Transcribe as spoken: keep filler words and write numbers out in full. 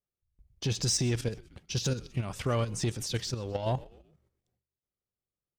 just to see if it, just to, you know, throw it and see if it sticks to the wall.